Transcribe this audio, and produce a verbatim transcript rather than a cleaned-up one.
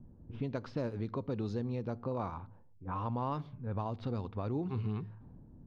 tak se vykope do země taková jáma válcového tvaru. Mm-hmm.